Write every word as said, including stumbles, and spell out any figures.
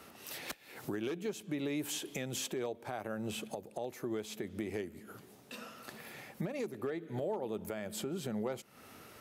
Religious beliefs instill patterns of altruistic behavior. Many of the great moral advances in Western